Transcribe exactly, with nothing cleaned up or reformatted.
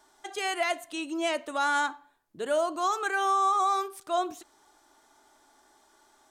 Cierecki gnietła, drugą rącką